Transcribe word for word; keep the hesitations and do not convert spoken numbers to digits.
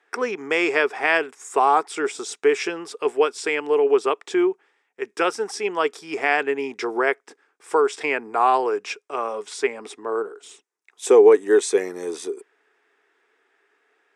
may have had thoughts or suspicions of what Sam Little was up to. It doesn't seem like he had any direct firsthand knowledge of Sam's murders. So what you're saying is